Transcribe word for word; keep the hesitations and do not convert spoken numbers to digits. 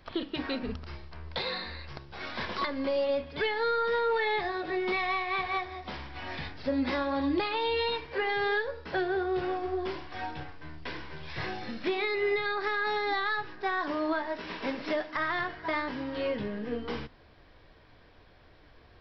I made it through the wilderness. Somehow I made it through. Didn't know how lost I was until I found you.